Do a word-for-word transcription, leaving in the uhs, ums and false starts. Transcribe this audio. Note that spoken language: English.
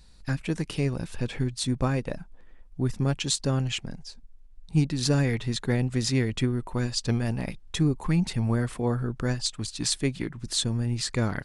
After the Caliph had heard Zubaydah with much astonishment, he desired his Grand Vizier to request Amenait to acquaint him wherefore her breast was disfigured with so many scars.